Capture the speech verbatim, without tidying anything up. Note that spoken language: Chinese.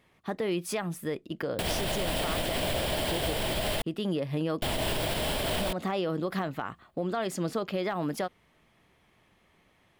他对于这样子的一个事件发展结果一定也很有感觉，那么他也有很多看法。我们到底什么时候可以让我们教